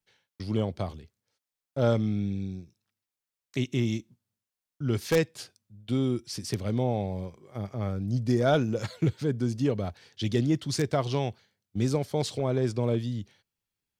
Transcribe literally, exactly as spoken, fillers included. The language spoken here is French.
Je voulais en parler. Euh, et, et le fait de... C'est, c'est vraiment un, un idéal, le fait de se dire, bah, j'ai gagné tout cet argent, mes enfants seront à l'aise dans la vie,